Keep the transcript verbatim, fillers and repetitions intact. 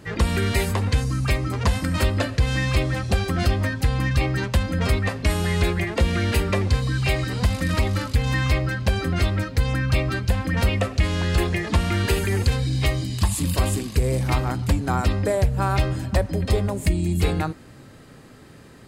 Se fazem guerra aqui na terra, é porque não vivem na